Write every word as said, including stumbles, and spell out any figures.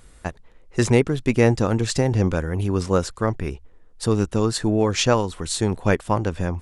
His neighbors began to understand him better, and he was less grumpy, so that those who wore shells were soon quite fond of him.